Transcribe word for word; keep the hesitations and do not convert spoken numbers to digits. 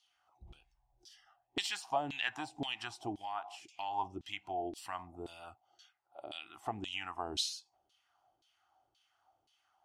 it's just fun at this point just to watch all of the people from the uh, from the universe